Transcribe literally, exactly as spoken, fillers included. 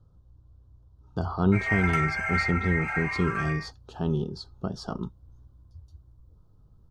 The Han Chinese are simply referred to as Chinese by some.